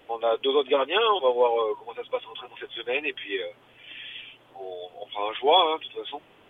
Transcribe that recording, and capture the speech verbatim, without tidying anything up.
On a deux autres gardiens, on va voir euh, comment ça se passe en entraînement cette semaine et puis euh, on, on fera un choix hein, de toute façon.